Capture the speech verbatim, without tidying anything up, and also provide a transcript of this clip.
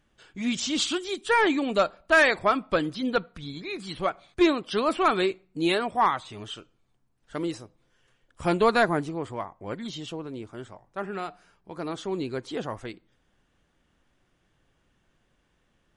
与其实际占用的贷款本金的比例计算，并折算为年化形式。什么意思？很多贷款机构说啊，我利息收的你很少，但是呢，我可能收你个介绍费。